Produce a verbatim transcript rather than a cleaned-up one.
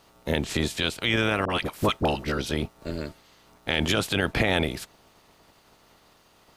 and she's just either that or like a football jersey, mm-hmm. and just in her panties.